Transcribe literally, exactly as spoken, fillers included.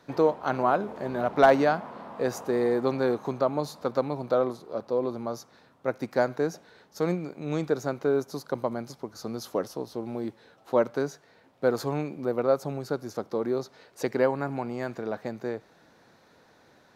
Anual en la playa, este, donde juntamos, tratamos de juntar a, los, a todos los demás practicantes. Son in, muy interesantes estos campamentos porque son de esfuerzo, son muy fuertes, pero son, de verdad son muy satisfactorios. Se crea una armonía entre la gente